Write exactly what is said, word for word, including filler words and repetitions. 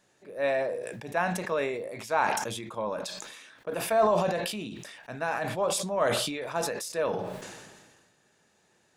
uh, pedantically exact, as you call it. But the fellow had a key, and that, and what's more, he has it still.